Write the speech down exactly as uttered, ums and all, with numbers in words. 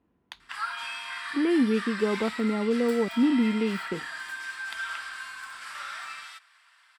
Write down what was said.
Ilé-ìwé gíga Ọbáfẹ́mi Awólọ́wọ̀ nílùú Ilé-Ifẹ̀.